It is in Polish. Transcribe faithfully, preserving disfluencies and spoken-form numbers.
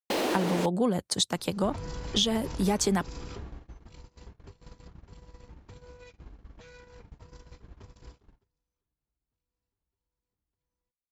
albo w ogóle coś takiego, że ja cię na...